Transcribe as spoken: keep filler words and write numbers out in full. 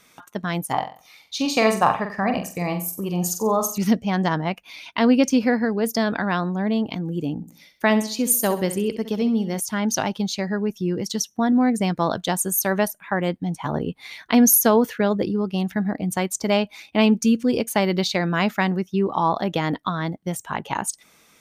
the mindset. She shares about her current experience leading schools through the pandemic, and we get to hear her wisdom around learning and leading. Friends, she is so busy, but giving me this time so I can share her with you is just one more example of Jess's service-hearted mentality. I am so thrilled that you will gain from her insights today, and I'm deeply excited to share my friend with you all again on this podcast.